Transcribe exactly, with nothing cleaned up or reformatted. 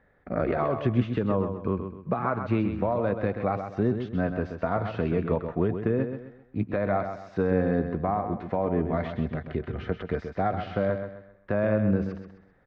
Ja oczywiście no, bardziej wolę te klasyczne, te starsze jego płyty i teraz dwa utwory właśnie takie troszeczkę starsze. Ten